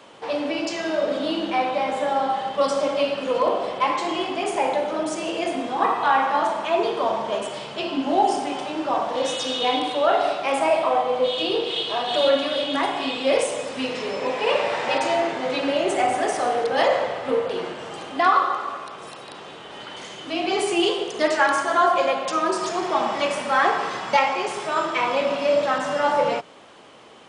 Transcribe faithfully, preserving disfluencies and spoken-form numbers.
in which uh, heme act as a prosthetic role. Actually, this cytochrome C is not part of any complex. It moves between complex three and four, as I already uh, told you in my previous video. Okay, it uh, remains as a soluble protein. Now, we will see the transfer of electrons through complex one, that is from N A D H transfer of electrons.